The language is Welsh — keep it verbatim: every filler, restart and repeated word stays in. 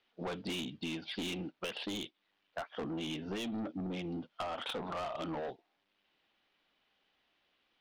wedi dydd Llun, felly gallwn ni ddim mynd â'r llyfrau yn ôl.